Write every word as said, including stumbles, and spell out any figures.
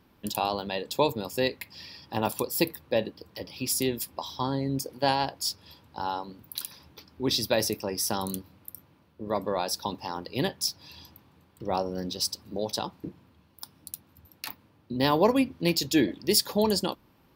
tile and made it twelve mil thick, and I've put thick bed adhesive behind that, um, which is basically some rubberized compound in it rather than just mortar. Now what do we need to do? This corner's not